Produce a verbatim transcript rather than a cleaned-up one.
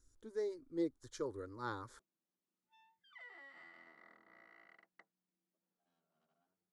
Do they make the children laugh?